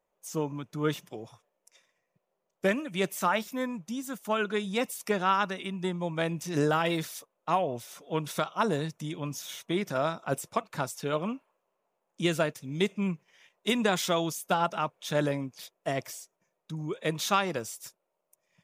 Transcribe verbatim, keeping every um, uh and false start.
zum Durchbruch. Denn wir zeichnen diese Folge jetzt gerade in dem Moment live auf. Und für alle, die uns später als Podcast hören, ihr seid mitten in der Show Startup Challenge X. Du entscheidest.